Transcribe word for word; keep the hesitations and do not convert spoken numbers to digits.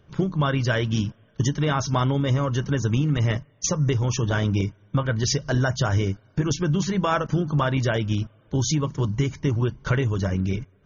फूंक मारी जाएगी तो जितने आसमानों में हैं और जितने जमीन में हैं सब बेहोश हो जाएंगे, मगर जिसे अल्लाह चाहे। फिर उसमें दूसरी बार फूंक मारी जाएगी तो उसी वक्त वो देखते हुए खड़े हो जाएंगे।